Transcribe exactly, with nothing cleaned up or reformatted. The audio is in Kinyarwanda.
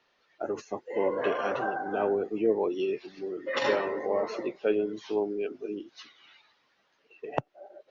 Alpha Condé ari nawe uyoboye Umuryango wa Afurika Yunze Ubumwe muri iki gihe.